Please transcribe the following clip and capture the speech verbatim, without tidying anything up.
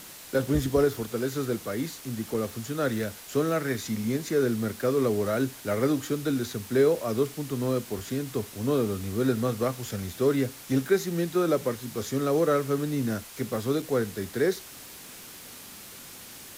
Las principales fortalezas del país, indicó la funcionaria, son la resiliencia del mercado laboral, la reducción del desempleo a dos punto nueve por ciento, uno de los niveles más bajos en la historia, y el crecimiento de la participación laboral femenina, que pasó de cuarenta y tres